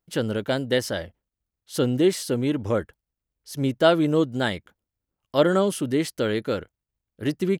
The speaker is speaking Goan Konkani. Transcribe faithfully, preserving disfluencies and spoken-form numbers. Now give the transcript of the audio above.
चंद्रकांत देसाय, संदेश समीर भट, स्मिता विनोद नायक, अर्णव सुदेश तळेकर, रित्वीक